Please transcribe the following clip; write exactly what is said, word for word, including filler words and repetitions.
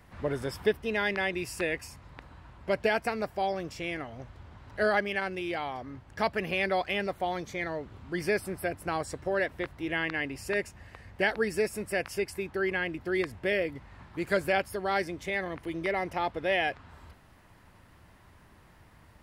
what is this, fifty-nine ninety-six, but that's on the falling channel, or I mean on the um, cup and handle and the falling channel resistance that's now support at fifty-nine ninety-six. That resistance at sixty-three ninety-three is big because that's the rising channel. If we can get on top of that,